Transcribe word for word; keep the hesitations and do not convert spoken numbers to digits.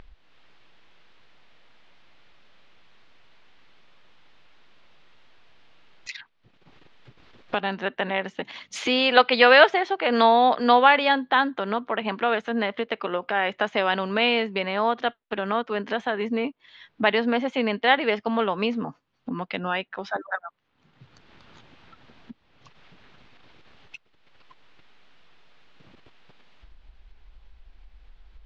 Para entretenerse. Sí, lo que yo veo es eso, que no no varían tanto, ¿no? Por ejemplo, a veces Netflix te coloca, esta se va en un mes, viene otra, pero no, tú entras a Disney varios meses sin entrar y ves como lo mismo, como que no hay cosa nueva.